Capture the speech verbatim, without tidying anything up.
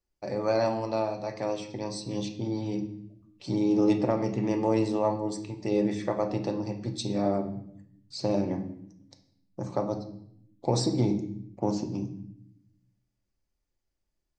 Eu era uma da, daquelas criancinhas que, que literalmente memorizou a música inteira e ficava tentando repetir a... Sério, eu ficava... Consegui, consegui.